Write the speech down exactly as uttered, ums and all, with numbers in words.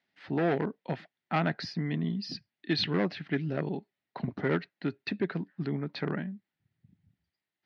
Floor of Anaximenes is relatively level compared to typical lunar terrain.